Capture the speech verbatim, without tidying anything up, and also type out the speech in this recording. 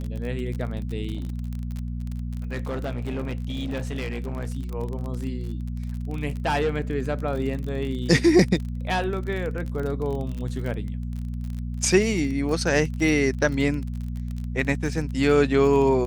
¿me entendés? Directamente. Y recuerdo también que lo metí, lo aceleré como decís vos, como si un estadio me estuviese aplaudiendo. Y es algo que recuerdo con mucho cariño. Sí, y vos sabés que también en este sentido yo